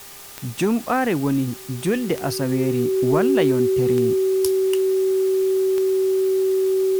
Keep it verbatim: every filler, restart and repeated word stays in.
Jumɓaare woni julde Asaweere walla yontere.